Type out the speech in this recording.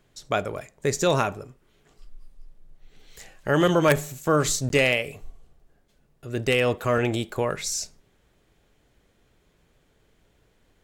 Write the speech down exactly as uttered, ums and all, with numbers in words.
by the way. They still have them. I remember my first day of the Dale Carnegie course.